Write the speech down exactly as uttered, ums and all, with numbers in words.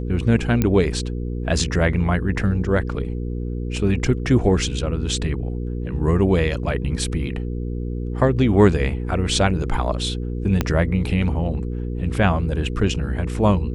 There was no time to waste, as the dragon might return directly, so they took two horses out of the stable and rode away at lightning speed. Hardly were they out of sight of the palace than the dragon came home and found that his prisoner had flown.